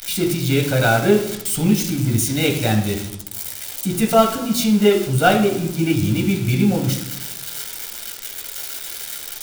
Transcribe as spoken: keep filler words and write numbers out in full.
işleteceği kararı sonuç bildirisine eklendi. İttifakın içinde uzayla ilgili yeni bir birim oluştu.